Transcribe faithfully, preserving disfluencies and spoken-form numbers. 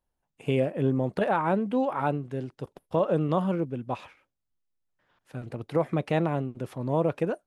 هي المنطقة عنده عند التقاء النهر بالبحر. فانت بتروح مكان عند فنارة كده،